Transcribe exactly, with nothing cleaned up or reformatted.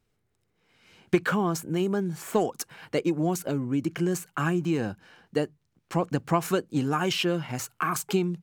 Because Naaman thought that it was a ridiculous idea that the prophet Elisha has asked him